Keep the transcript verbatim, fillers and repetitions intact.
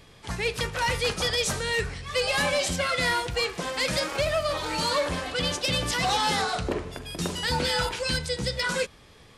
Peter posing to this move. Fiona's trying to help him. It's a bit of a brawl, but he's getting taken out. And Lil Bronton's another.